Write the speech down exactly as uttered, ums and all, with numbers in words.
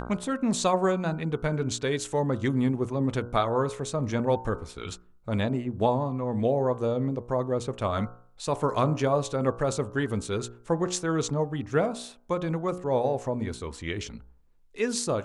When certain sovereign and independent states form a union with limited powers for some general purposes, and any one or more of them in the progress of time suffer unjust and oppressive grievances for which there is no redress but in a withdrawal from the association. Is such